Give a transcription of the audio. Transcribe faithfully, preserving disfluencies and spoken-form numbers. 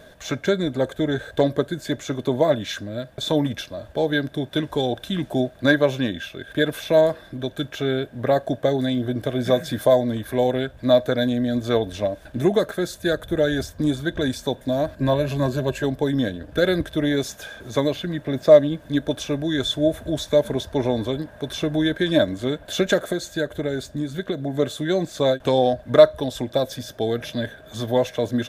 Przyczyny, dla których tą petycję przygotowaliśmy, są liczne. Powiem tu tylko o kilku najważniejszych. Pierwsza dotyczy braku pełnej inwentaryzacji fauny i flory na terenie Międzyodrza. Druga kwestia, która jest niezwykle istotna, należy nazywać ją po imieniu. Teren, który jest za naszymi plecami, nie potrzebuje słów, ustaw, rozporządzeń, potrzebuje pieniędzy. Trzecia kwestia, która jest niezwykle bulwersująca, to brak konsultacji społecznych, zwłaszcza z mieszkańcami.